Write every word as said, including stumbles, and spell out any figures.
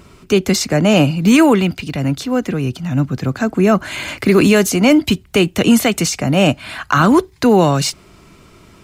빅데이터 시간에 리오 올림픽이라는 키워드로 얘기 나눠보도록 하고요. 그리고 이어지는 빅데이터 인사이트 시간에 아웃도어